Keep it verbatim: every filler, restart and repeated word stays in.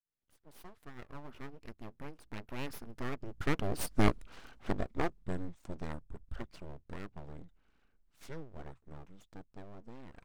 So far, our home at their banks by grass and garden produce that, had it not been for their perpetual babbling, few would have noticed that they were there.